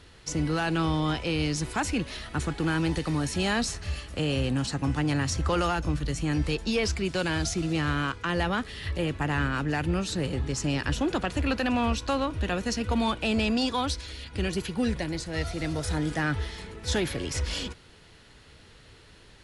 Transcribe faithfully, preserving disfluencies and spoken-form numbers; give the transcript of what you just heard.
Sin duda no es fácil. Afortunadamente, como decías, eh, nos acompaña la psicóloga, conferenciante y escritora Silvia Álava eh, para hablarnos eh, de ese asunto. Parece que lo tenemos todo, pero a veces hay como enemigos que nos dificultan eso de decir en voz alta, soy feliz.